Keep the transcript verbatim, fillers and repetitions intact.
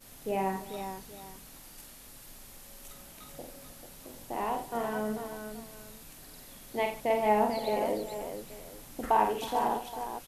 Yeah. Yeah. Yeah. So, that. Um, next I have is the Body Shop.